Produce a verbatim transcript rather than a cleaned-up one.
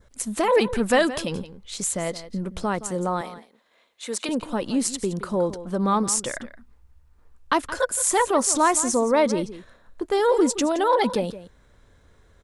"It's very provoking," she said in reply to the lion. She was getting quite used to being called the monster. "I've cooked several slices already, but they always join on again."